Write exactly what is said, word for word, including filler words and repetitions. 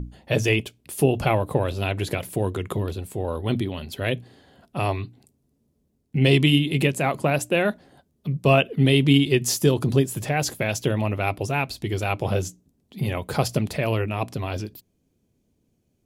has eight full power cores, and I've just got four good cores and four wimpy ones, right? Um, maybe it gets outclassed there, but maybe it still completes the task faster in one of Apple's apps because Apple has, you know, custom tailored and optimized it